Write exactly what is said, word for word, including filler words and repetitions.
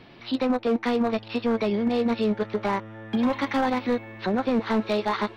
詩でも展開も歴史上で有名な人物だ。にもかかわらず、その前半生がはっ